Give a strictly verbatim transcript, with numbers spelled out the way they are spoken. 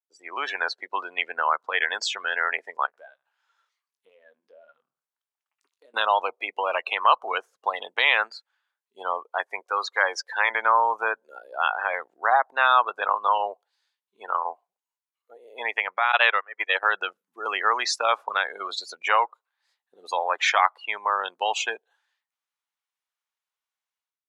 as the illusionist, people didn't even know I played an instrument or anything like that. And uh, and then all the people that I came up with playing in bands, you know, I think those guys kind of know that I, I rap now, but they don't know, you know, anything about it, or maybe they heard the really early stuff when I, it was just a joke. It was all like shock humor and bullshit.